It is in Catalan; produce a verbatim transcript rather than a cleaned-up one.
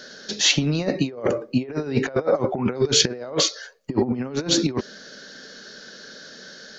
sínia i hort, i era dedicada al conreu de cereals, lleguminoses i hortalisses.